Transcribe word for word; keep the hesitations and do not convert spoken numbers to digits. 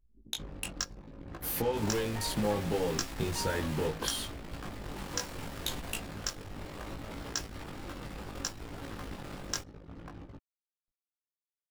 Four green small ball inside box.